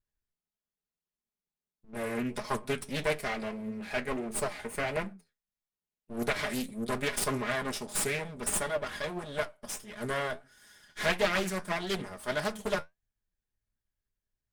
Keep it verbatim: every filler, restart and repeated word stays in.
انت حطيت ايدك على الحاجة الصح فعلا، وده حقيقي وده بيحصل معايا انا شخصيا. بس انا بحاول، لا اصلي انا حاجة عايز اتعلمها فانا هدخل